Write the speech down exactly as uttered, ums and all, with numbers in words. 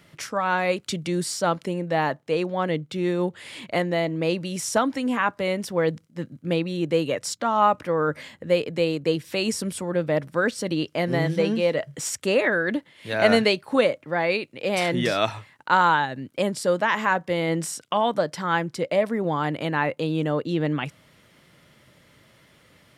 try to do something that they want to do, and then maybe something happens where the, maybe they get stopped or they they they face some sort of adversity, and then mm-hmm. they get scared yeah. and then they quit, right? And yeah. um and so that happens all the time to everyone, and I and, you know, even my